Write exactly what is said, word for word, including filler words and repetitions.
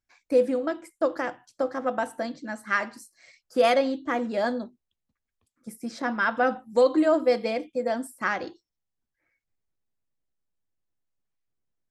Teve uma que, toca, que tocava bastante nas rádios, que era em italiano, que se chamava Voglio vederti danzare.